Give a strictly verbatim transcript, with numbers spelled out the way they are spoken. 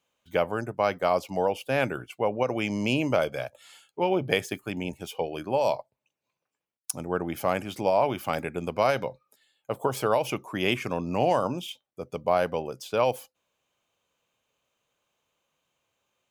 governed by God's moral standards. Well, what do we mean by that? Well, we basically mean his holy law. And where do we find his law? We find it in the Bible. Of course, there are also creational norms that the Bible itself